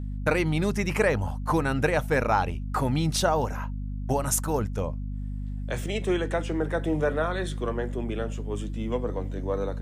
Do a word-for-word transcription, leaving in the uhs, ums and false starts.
tre minuti di Cremo con Andrea Ferrari comincia ora. Buon ascolto. È finito il calciomercato invernale, sicuramente un bilancio positivo per quanto riguarda la